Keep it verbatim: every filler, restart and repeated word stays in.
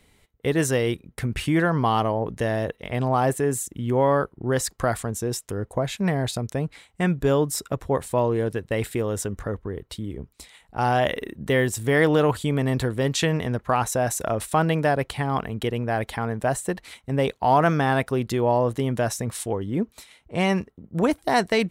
It is a computer model that analyzes your risk preferences through a questionnaire or something and builds a portfolio that they feel is appropriate to you. Uh, there's very little human intervention in the process of funding that account and getting that account invested, and they automatically do all of the investing for you. And with that, they